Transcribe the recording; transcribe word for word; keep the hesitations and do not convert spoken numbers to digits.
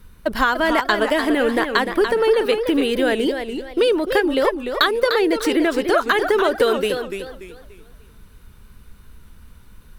భావాల అవగాహన ఉన్న అద్భుతమైన వ్యక్తి మీరు అని మీ ముఖంలో అందమైన చిరునవ్వుతో అర్థమవుతోంది.